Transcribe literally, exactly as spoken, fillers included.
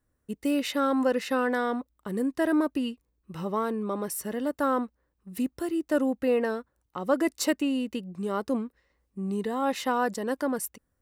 एतेषां वर्षाणाम् अनन्तरमपि भवान् मम सरलतां विपरीतरूपेण अवगच्छति इति ज्ञातुं निराशाजनकम् अस्ति।